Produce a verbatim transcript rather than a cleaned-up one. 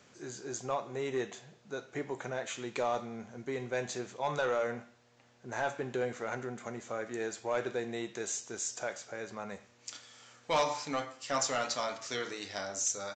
is, is not needed, that people can actually garden and be inventive on their own and have been doing for one hundred twenty-five years, why do they need this, this taxpayers' money? Well, you know, Councillor Anton clearly has uh,